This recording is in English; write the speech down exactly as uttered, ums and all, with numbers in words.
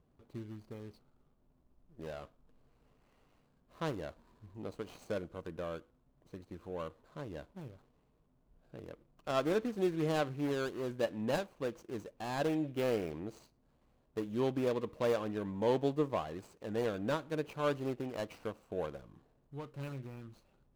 do these days. Yeah. Hiya. That's what she said in Perfect Dark sixty-four. Hiya. Hiya. Hiya. Uh, the other piece of news we have here is that Netflix is adding games that you'll be able to play on your mobile device, and they are not going to charge anything extra for them. What kind of games?